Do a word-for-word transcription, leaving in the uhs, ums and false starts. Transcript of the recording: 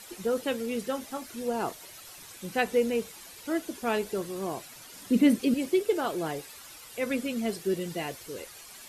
those type of reviews don't help you out. In fact, they may hurt the product overall. Because if you think about life, everything has good and bad to it.